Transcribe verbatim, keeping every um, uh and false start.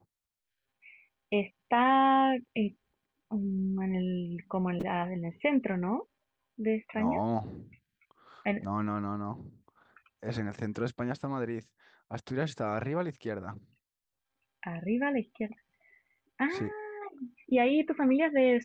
Está eh, mm, en el, como en, la- en el centro, ¿no? De España. No, En- no, no, no, no. Es en el centro de España está Madrid. Asturias está arriba a la izquierda. Arriba a la izquierda. Ah, Sí. y ahí tu familia es de